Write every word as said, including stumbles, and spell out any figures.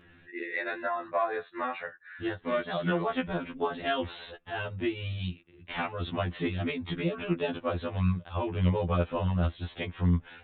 in a non-biased manner. Yeah. But now, now what about what else uh, the cameras might see? I mean, to be able to identify someone holding a mobile phone as distinct from